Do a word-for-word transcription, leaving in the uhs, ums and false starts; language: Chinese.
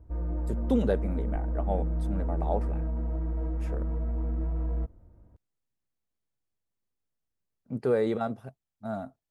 就冻在冰里面，然后从里面捞出来吃。对，一般拍，嗯。